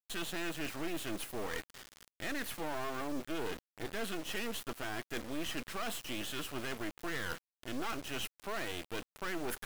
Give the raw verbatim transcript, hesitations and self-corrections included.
Jesus has his reasons for it, and it's for our own good. It doesn't change the fact that we should trust Jesus with every prayer, and not just pray, but pray with